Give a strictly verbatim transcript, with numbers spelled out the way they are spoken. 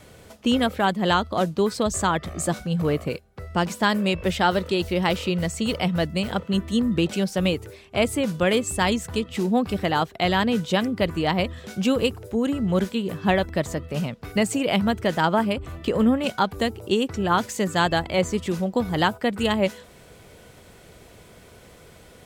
तीन अफराद हलाक और दो सौ साठ जख्मी हुए थे। पाकिस्तान में पेशावर के एक रिहायशी नसीर अहमद ने अपनी तीन बेटियों समेत ऐसे बड़े साइज के चूहों के खिलाफ ऐलान जंग कर दिया है जो एक पूरी मुर्गी हड़प कर सकते हैं। नसीर अहमद का दावा है कि उन्होंने अब तक एक लाख से ज्यादा ऐसे चूहों को हलाक कर दिया है